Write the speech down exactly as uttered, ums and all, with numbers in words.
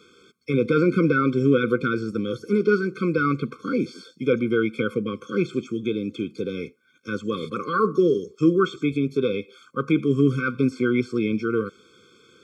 And it doesn't come down to who advertises the most, and it doesn't come down to price. You got to be very careful about price, which we'll get into today as well. But our goal, who we're speaking today, are people who have been seriously injured or